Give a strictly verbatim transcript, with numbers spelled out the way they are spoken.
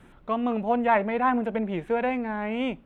ก็มึงพ่นใหญ่ไม่ได้มึงจะเป็นผีเสื้อได้ไง